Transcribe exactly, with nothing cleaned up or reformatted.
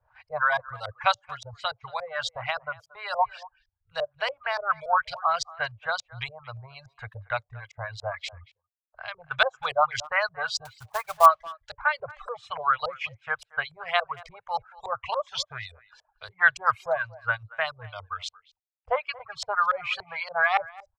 interact with our customers in such a way as to have them feel that they matter more to us than just being the means to conducting a transaction. I mean, the best way to understand this is to think about the kind of personal relationships that you have with people who are closest to you, your dear friends and family members. Take into consideration the interaction